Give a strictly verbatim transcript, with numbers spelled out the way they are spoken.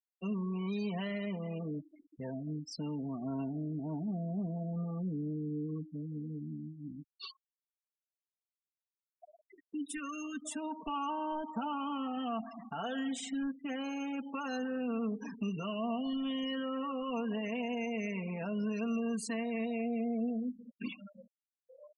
है क्या जो छुपा था अर्श के पर्दों में रोज़े अज़ल से